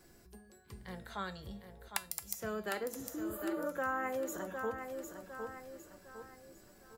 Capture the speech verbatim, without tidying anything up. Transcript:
and Connie. And Connie. So that is so that is guys. I hope. I hope.